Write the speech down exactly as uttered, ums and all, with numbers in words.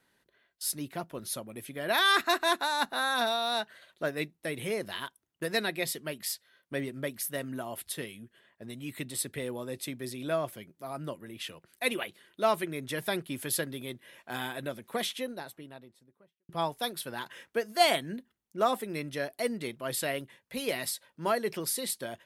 sneak up on someone if you go, ah, ha, ha, ha, ha. Like they, they'd hear that. But then I guess it makes, maybe it makes them laugh too. And then you can disappear while they're too busy laughing. I'm not really sure. Anyway, Laughing Ninja, thank you for sending in uh, another question. That's been added to the question pile. Thanks for that. But then Laughing Ninja ended by saying, P S, my little sister